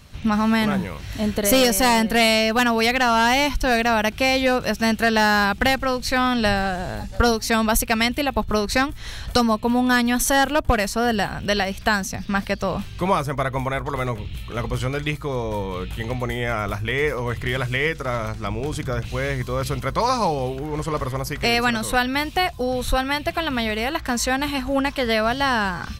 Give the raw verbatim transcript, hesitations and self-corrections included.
Más o menos. Un año. Entre... Sí, o sea, entre, bueno, voy a grabar esto, voy a grabar aquello, entre la preproducción, la producción básicamente y la postproducción, tomó como un año hacerlo, por eso de la, de la distancia, más que todo. ¿Cómo hacen para componer por lo menos la composición del disco? ¿Quién componía las letras o escribía las letras, la música después y todo eso? ¿Entre todas o una sola persona así que...? Eh, bueno, usualmente, usualmente con la mayoría de las canciones es una que lleva la...